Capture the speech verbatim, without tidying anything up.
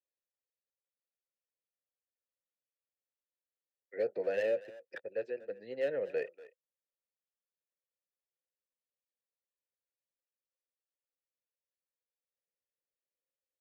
بجد والله، يعني هي تخليها زي البنزين يعني ولا ايه؟